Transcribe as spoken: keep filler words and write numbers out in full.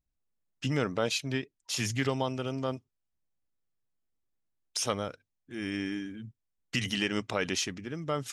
Bilmiyorum, ben şimdi çizgi romanlarından sana e, bilgilerimi paylaşabilirim. Ben